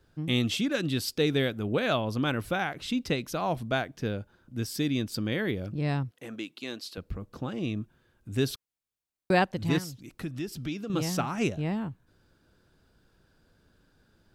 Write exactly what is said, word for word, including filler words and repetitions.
Mm-hmm. And she doesn't just stay there at the well. As a matter of fact, she takes off back to the city in Samaria yeah. and begins to proclaim this. Throughout the town. This, could this be the Messiah? Yeah. yeah.